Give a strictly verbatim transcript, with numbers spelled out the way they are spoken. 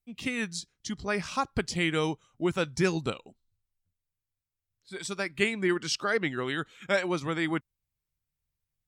kids to play hot potato with a dildo. So, so that game they were describing earlier uh, was where they would